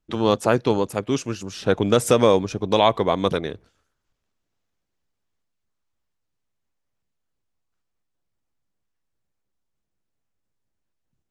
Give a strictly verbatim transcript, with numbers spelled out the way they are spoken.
انتوا ما تصعدتوا ما تصعدتوش، مش مش هيكون ده السبب، او مش هيكون ده العقب عامة يعني.